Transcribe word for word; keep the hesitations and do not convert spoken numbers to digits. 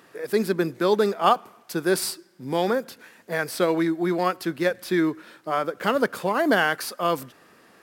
things have been building up to this moment, and so we, we want to get to uh, the, kind of the climax of